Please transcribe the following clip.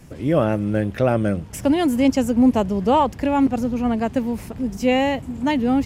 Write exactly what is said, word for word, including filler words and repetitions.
Joannę Klamę. Skanując zdjęcia Zygmunta Dudo, odkryłam bardzo dużo negatywów, gdzie znajdują